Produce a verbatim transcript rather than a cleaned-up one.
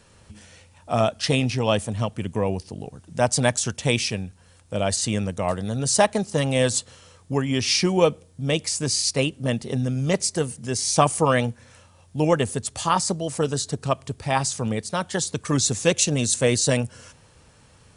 uh, change your life and help you to grow with the Lord. That's an exhortation that I see in the garden. And the second thing is where Yeshua makes this statement in the midst of this suffering, Lord, if it's possible for this to come to pass for me, it's not just the crucifixion he's facing,